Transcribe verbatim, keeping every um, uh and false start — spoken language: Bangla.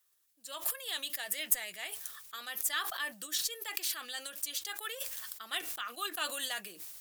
যখনই আমি কাজের জায়গায় আমার চাপ আর দুশ্চিন্তাকে সামলানোর চেষ্টা করি আমার পাগল পাগল লাগে।